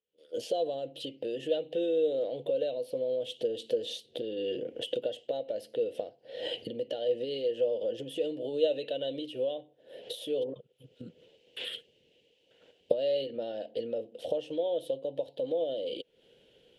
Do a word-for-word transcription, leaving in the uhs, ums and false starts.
Ça va un petit peu. Je suis un peu euh, en colère en ce moment, je te, je te, je te, je te cache pas parce que, enfin, il m'est arrivé, genre, je me suis embrouillé avec un ami, tu vois, sur, ouais, il m'a, il m'a, franchement, son comportement.